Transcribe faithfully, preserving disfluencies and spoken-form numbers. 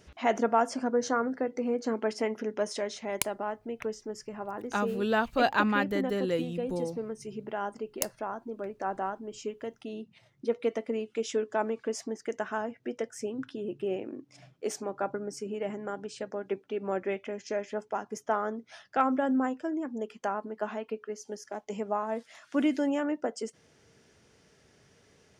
हैदराबाद से खबर शामिल करते हैं जहां पर सेंट फिलिपस चर्च हैदराबाद में क्रिसमस के हवाले से Avulafa एक तकरीब मुनक्कद की गई जिसमें मसीही बरादरी के अफराद ने बड़ी तादाद में शिरकत की, जबकि तकरीब के शुरका में क्रिसमस के तोहफे भी तकसीम किए गए। इस मौका पर मसीही रहनुमा बिशप और deputy moderator church of Pakistan Kamran Michael ने अपने खिताब में कहा है कि क्रिसमस का त्यौहार पूरी दुनिया में पच्चीस